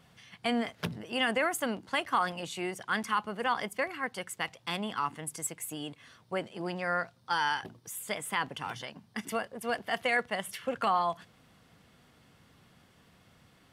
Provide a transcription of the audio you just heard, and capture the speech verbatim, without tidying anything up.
And, you know, there were some play calling issues on top of it all. It's very hard to expect any offense to succeed when, when you're uh, sabotaging. That's what, that's what a therapist would call